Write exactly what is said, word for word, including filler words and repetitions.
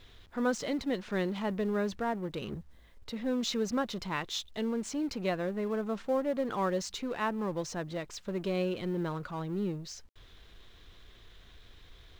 Her most intimate friend had been Rose Bradwardine, to whom she was much attached, and when seen together they would have afforded an artist two admirable subjects for the gay and the melancholy muse.